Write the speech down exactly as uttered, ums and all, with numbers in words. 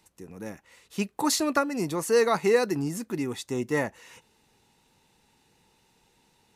っていうので、引っ越しのために女性が部屋で荷造りをしていて、